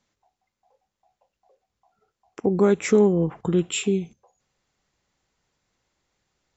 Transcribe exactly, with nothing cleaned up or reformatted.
пугачева включи